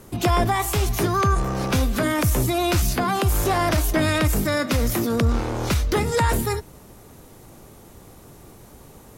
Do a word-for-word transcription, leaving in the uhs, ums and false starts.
Egal was ich tu, was ich weiß, ja das Beste bist du. Bin lost in